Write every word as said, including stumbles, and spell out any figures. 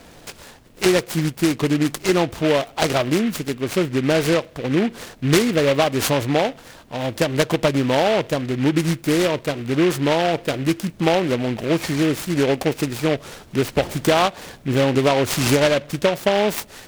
et l'activité économique et l'emploi à Gravelines. C'est quelque chose de majeur pour nous, mais il va y avoir des changements en termes d'accompagnement, en termes de mobilité, en termes de logement, en termes d'équipement. Nous avons un gros sujet aussi de reconstruction de Sportica. Nous allons devoir aussi gérer la petite enfance,